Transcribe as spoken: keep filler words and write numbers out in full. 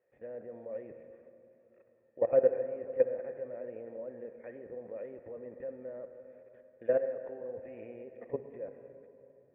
إسناد ضعيف. وهذا الحديث كما حكم عليه المؤلف حديث ضعيف، ومن ثم لا يكون فيه حجة.